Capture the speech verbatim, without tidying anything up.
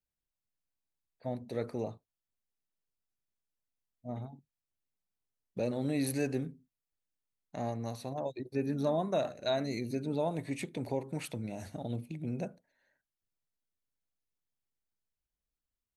Count Dracula. Aha. Ben onu izledim. Ondan sonra o izlediğim zaman da yani izlediğim zaman da küçüktüm, korkmuştum yani onun filminden.